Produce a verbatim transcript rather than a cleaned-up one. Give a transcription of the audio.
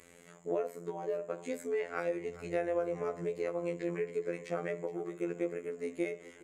वर्ष दो हज़ार पच्चीस में आयोजित की जाने वाली माध्यमिक एवं इंटरमीडिएट की परीक्षा में बहुविकल्पीय प्रकृति के